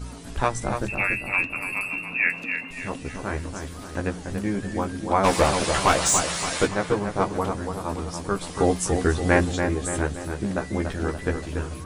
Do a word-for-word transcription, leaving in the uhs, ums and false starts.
tossed out the help the times, and if renewed one wild battle twice, but never without one of Rana's first gold seekers managed to ascend in that winter of fifty-nine.